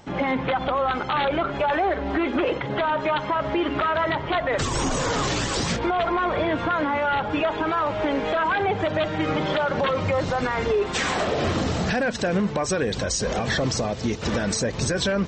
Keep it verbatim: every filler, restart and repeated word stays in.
Pensiyası olan aylık gelir, güclü iqtisadiyyata bir qara ləkədir. Normal insan həyatı yaşamaq üçün daha ne səbətsizliklər boyu gözləməliyik. Hər həftənin bazar ertəsi axşam saat yeddidən səkkizəcən